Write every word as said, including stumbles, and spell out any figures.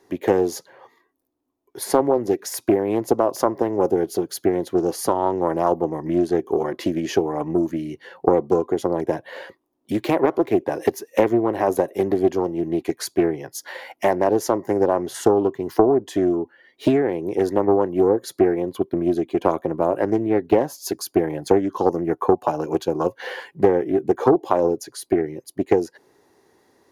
because someone's experience about something, whether it's an experience with a song or an album or music or a T V show or a movie or a book or something like that, you can't replicate that. It's everyone has that individual and unique experience. And that is something that I'm so looking forward to hearing is, number one, your experience with the music you're talking about, and then your guest's experience, or you call them your co-pilot, which I love, the, the co-pilot's experience, because